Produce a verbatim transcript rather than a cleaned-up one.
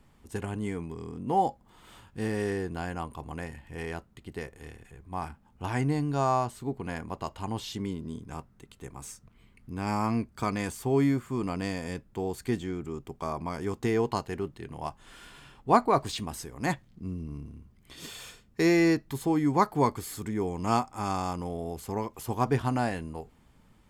ゼラニウムの、えー、苗なんかもね、えー、やってきて、えー、まあ来年がすごくねまた楽しみになってきてます。なんかねそういう風なねえっとスケジュールとか、まあ、予定を立てるっていうのはワクワクしますよね。うんえー、っとそういうワクワクするようなあの曽我部花園の